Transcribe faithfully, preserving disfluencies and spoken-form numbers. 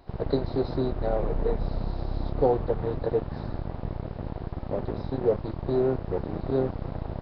I think you see now it's called the Matrix. What you see, what you feel, what you hear,